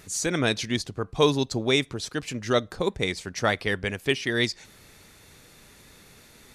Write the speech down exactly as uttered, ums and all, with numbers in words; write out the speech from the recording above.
Sinema introduced a proposal to waive prescription drug copays for TRICARE beneficiaries.